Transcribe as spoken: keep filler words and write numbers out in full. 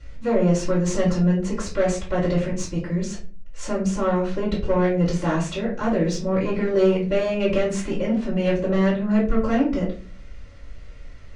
Various were the sentiments expressed by the different speakers, some sorrowfully deploring the disaster, others more eagerly inveighing against the infamy of the man who had proclaimed it.